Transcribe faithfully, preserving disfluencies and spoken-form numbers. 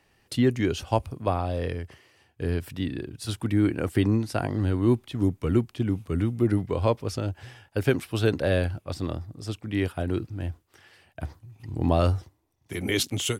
Tigerdyrs hop var... Øh, øh, fordi så skulle de jo ind og finde sangen med whoop-ti-whoop og loop-ti-loop og loop-a-loop og hop, og så halvfems procent af og sådan noget. Og så skulle de regne ud med, ja, hvor meget... Det er næsten synd.